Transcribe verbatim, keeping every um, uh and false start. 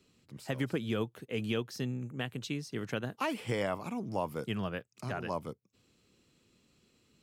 themselves. Have you put yolk, egg yolks in mac and cheese? You ever tried that? I have. I don't love it. You don't love it? Got I don't it. love it.